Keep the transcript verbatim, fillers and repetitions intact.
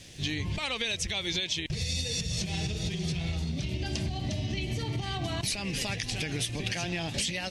Panowie ciekawej rzeczy. Sam fakt tego spotkania, przyjazdu